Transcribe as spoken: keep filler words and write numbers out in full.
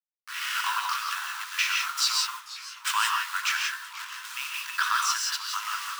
Finally, Richard, maybe the concept of item